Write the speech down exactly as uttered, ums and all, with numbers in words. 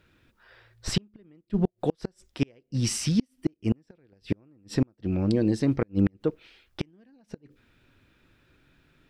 Simplemente hubo cosas que hiciste en esa relación, en ese matrimonio, en ese emprendimiento, que no eran las adecuadas.